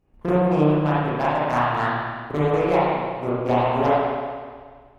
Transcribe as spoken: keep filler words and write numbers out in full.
พรุ่งนี้มาถึงราชการนะรู้หรือยังหยุดยาวด้วย